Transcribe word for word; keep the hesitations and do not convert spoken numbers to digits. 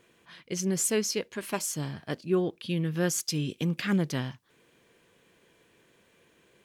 is an associate professor at York University in Canada.